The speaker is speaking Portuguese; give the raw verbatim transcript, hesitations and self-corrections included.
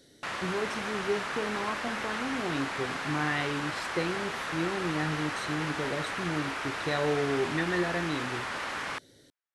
Vou te dizer que eu não acompanho muito, mas tem um filme argentino que eu gosto muito, que é o Meu Melhor Amigo.